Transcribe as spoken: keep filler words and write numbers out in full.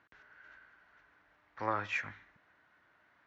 плачу